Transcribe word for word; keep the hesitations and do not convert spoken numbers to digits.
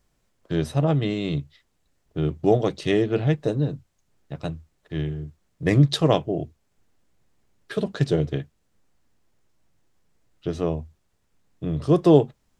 그 사람이 그 무언가 계획을 할 때는 약간 그 냉철하고 표독해져야 돼. 그래서 음, 그것도